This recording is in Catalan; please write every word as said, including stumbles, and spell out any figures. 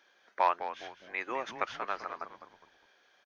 Ponts, ni dues persones a la mar.